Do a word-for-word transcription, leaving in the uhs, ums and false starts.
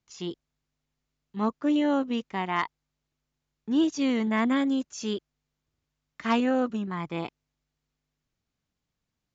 日、木曜日からにじゅうしちにち、火曜日まで。